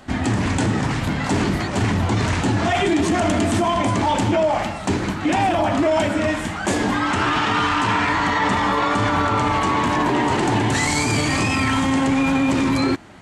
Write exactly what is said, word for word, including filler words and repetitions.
Ladies and gentlemen, this song is called Noise. You guys know what noise is?